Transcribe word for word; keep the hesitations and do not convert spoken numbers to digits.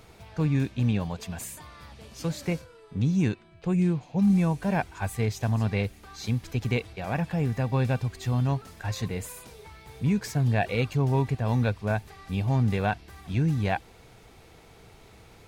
という意味を持ちます。そしてみゆという本名から派生したもので、神秘的で柔らかい歌声が特徴の歌手です。みゆくさんが影響を受けた音楽は、日本ではゆいや